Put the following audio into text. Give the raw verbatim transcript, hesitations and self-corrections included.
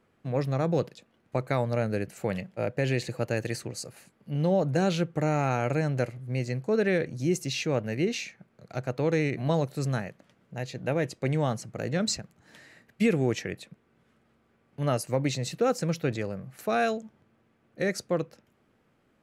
можно работать, пока он рендерит в фоне. Опять же, если хватает ресурсов. Но даже про рендер в медиаэнкодере есть еще одна вещь, о которой мало кто знает. Значит, давайте по нюансам пройдемся. В первую очередь, у нас в обычной ситуации мы что делаем? Файл, экспорт,